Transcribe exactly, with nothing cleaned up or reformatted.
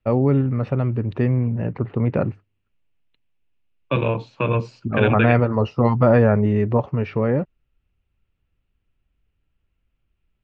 اول مثلا بمتين تلتمية الف. خلاص خلاص، لو الكلام ده جميل. هنعمل مشروع بقى يعني ضخم شوية.